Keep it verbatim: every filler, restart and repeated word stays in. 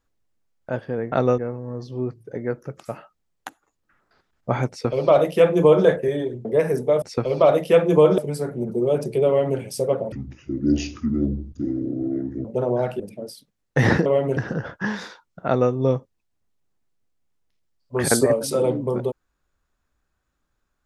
آخر على إجابة مظبوط، إجابتك صح. واحد عيب صفر. عليك يا ابني، بقول لك ايه، جاهز بقى. عيب صفر. عليك يا ابني، بقول لك فلوسك من دلوقتي كده واعمل حسابك على خلاص كده انت. ربنا معاك يا تحاسب. واعمل. على الله. بص خلينا اسالك برضه.